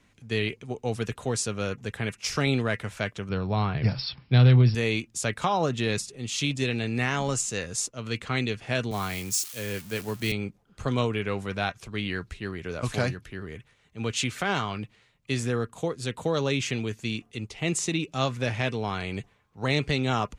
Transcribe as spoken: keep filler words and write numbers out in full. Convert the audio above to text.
they over the course of a the kind of train wreck effect of their lives. Yes. Now, there was a psychologist, and she did an analysis of the kind of headlines uh, that were being promoted over that three-year period or that okay. four-year period. And what she found is there was a correlation with the intensity of the headline ramping up